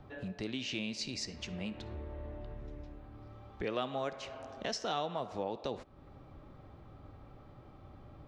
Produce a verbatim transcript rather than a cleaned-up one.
inteligência e sentimento. Pela morte, esta alma volta ao